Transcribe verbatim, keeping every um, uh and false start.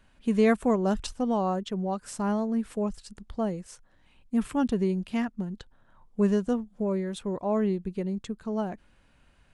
He therefore left the lodge and walked silently forth to the place, in front of the encampment, whither the warriors were already beginning to collect.